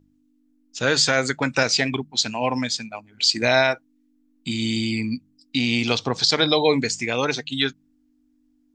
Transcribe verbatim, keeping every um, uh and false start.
¿sabes? O sea, haz de cuenta, hacían grupos enormes en la universidad y, y los profesores, luego investigadores, aquí yo